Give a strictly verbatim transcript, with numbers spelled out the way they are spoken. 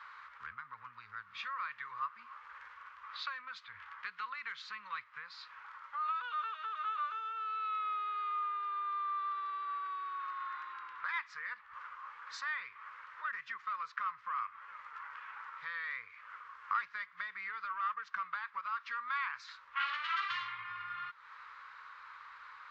Remember when we heard... Sure I do, Hoppy. Say, mister, did the leader sing like this? That's it. Say, where did you fellas come from? Hey, I think maybe you're the robbers come back without your masks.